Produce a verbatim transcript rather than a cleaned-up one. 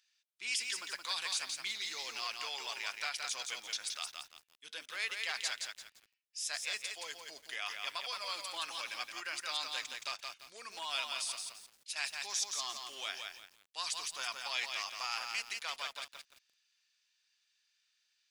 viisikymmentäkahdeksan miljoonaa dollaria tästä sopimuksesta, joten Brady Kachak, sä et voi pukea, ja mä voin olla nyt vanhoinen, mä pyydän sitä anteeksi, mutta mun maailmassa sä et koskaan pue vastustajan paitaa päälle. Miettikää vaikka